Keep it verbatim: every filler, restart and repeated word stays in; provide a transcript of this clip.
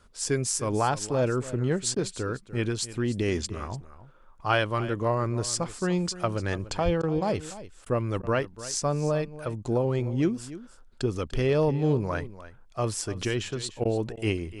Since the last letter from your sister, it is three days now, I have undergone the sufferings of an entire life, from the bright sunlight of glowing youth to the pale moonlight of sagacious old age.